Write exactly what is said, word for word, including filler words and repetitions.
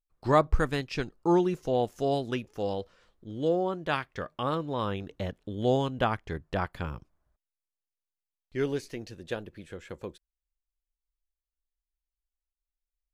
Grub prevention, early fall, fall, late fall. Lawn Doctor, online at lawn doctor dot com. You're listening to the John DePetro Show, folks.